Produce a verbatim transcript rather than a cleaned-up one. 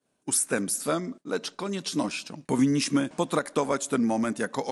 ustępstwem, lecz koniecznością. Powinniśmy potraktować ten moment jako